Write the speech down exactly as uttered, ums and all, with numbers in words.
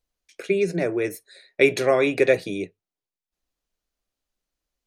Pridd newydd ei droi gyda hi.